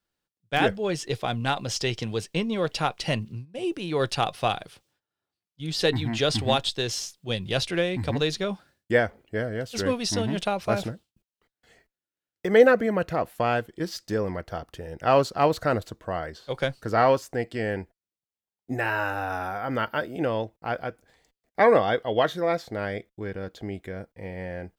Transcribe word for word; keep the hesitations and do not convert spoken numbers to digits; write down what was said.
Bad yeah. Boys, if I'm not mistaken, was in your top ten, maybe your top five. You said mm-hmm, you just mm-hmm. watched this, when, yesterday, mm-hmm. a couple days ago? Yeah, yeah, yesterday. This movie's still mm-hmm. in your top five? Last night. It may not be in my top five. It's still in my top ten. I was I was kind of surprised. Okay. Because I was thinking, nah, I'm not, I, you know, I, I I don't know. I, I watched it last night with uh, Tamika, and